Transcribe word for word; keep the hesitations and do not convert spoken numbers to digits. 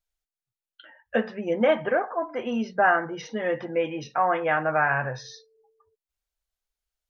It wie net druk op de iisbaan dy sneontemiddei ein jannewaris.